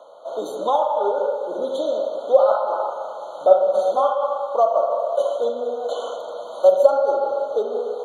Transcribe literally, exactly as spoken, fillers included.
is not reaching to Atma, but it is not proper. In example, in